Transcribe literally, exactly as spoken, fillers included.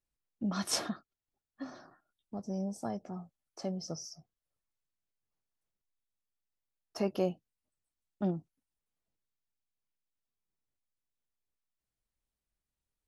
맞아. 맞아, 인사이다. 재밌었어. 되게, 응.